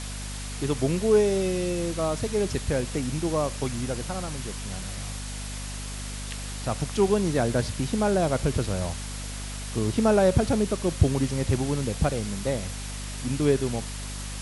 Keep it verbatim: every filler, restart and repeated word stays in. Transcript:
그래서 몽고회가 세계를 제패할 때 인도가 거의 유일하게 살아남은 지역 중에 하나예요. 자, 북쪽은 이제 알다시피 히말라야가 펼쳐져요. 그 히말라야 팔천 미터급 봉우리 중에 대부분은 네팔에 있는데 인도에도 뭐